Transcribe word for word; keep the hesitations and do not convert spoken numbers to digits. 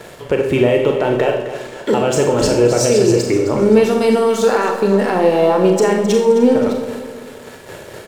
per filar tot tancat abans de començar les vacances d'estiu, no? Més o menys a mig any juny